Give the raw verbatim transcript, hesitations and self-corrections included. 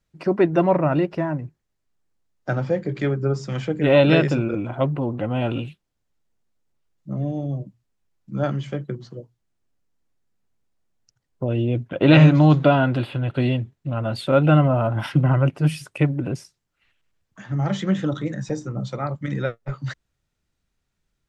كيوبيد ده مر عليك يعني؟ انا فاكر كيوت ده بس مش فاكر يا الكوبلاي آلية ايه صدق. الحب والجمال. اه. لا مش فاكر بصراحة. طيب إله الموت ماشي. بقى عند الفينيقيين، أنا السؤال ده أنا ما ما عملتوش سكيب لسه. انا ما اعرفش مين الفينيقيين اساسا عشان اعرف مين الههم.